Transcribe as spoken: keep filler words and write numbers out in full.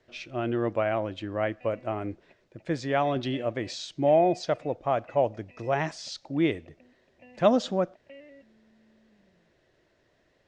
uh, neurobiology, right? But on the physiology of a small cephalopod called the glass squid. Tell us what